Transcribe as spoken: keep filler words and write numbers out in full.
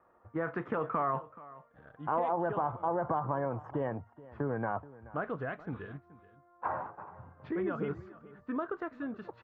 You have to kill Carl. Yeah, I'll, I'll rip off. I'll rip off my own skin. True enough. Michael Jackson did. Jesus. Wait, no, he's, did Michael Jackson just